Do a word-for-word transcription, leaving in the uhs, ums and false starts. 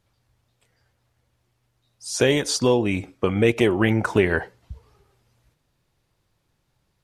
Say it slowly but make it ring clear.